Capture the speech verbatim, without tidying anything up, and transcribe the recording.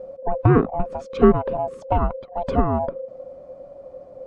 With that, as his Chinakin's spirit returned.